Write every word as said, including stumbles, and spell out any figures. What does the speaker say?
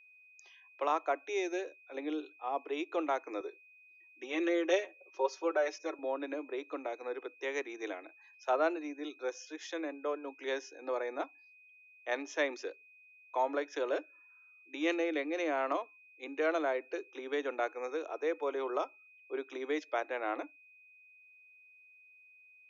അപ്പോൾ ആ കട്ട് ചെയ്ത് അല്ലെങ്കിൽ ആ ബ്രേക്ക് ഉണ്ടാക്കുന്നത് ഡി എൻ എയുടെ ഫോസ്ഫോഡയസ്റ്റർ ബോണ്ടിന് ബ്രേക്ക് ഉണ്ടാക്കുന്ന ഒരു പ്രത്യേക രീതിയിലാണ്. സാധാരണ രീതിയിൽ റെസ്ട്രിക്ഷൻ എൻഡോ ന്യൂക്ലിയസ് എന്ന് പറയുന്ന എൻസൈംസ് കോംപ്ലക്സുകൾ ഡി എൻ എയിൽ എങ്ങനെയാണോ ഇന്റേണൽ ആയിട്ട് ക്ലീവേജ് ഉണ്ടാക്കുന്നത് അതേപോലെയുള്ള ഒരു ക്ലീവേജ് പാറ്റേൺ ആണ്